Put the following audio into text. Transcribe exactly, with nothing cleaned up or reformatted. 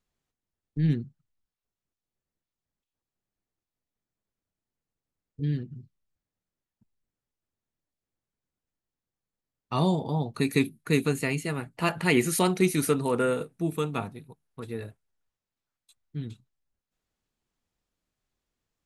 嗯嗯，哦哦，可以可以可以分享一下吗？他他也是算退休生活的部分吧，就我我觉得，嗯